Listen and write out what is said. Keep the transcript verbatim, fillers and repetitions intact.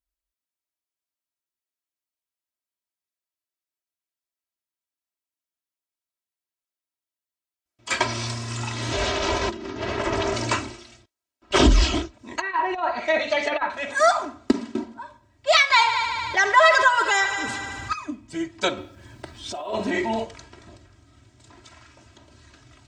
À đây rồi, chạy xe đạp đi. Không, cái anh này làm đói nó thôi kìa. Thiệt tình, sợ thiệt luôn.